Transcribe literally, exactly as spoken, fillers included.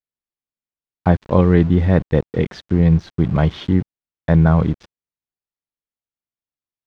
I've already had that experience with my ship, and now it's